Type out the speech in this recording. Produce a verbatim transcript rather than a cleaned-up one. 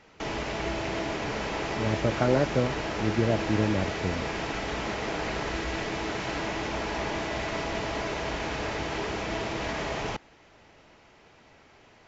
Ng'ato ka ng'ato nigi ratiro mar thum.